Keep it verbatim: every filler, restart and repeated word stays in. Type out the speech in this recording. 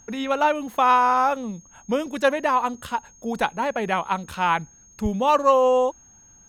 ดีมาไล่มึงฟังมึงกูจะไม่ดาวอังคารกูจะได้ไปดาวอังคาร tomorrow